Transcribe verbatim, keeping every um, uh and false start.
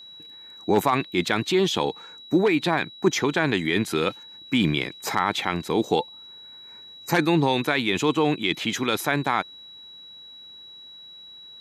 我方也将坚守不畏战、不求战的原则，避免擦枪走火。蔡总统在演说中也提出了三大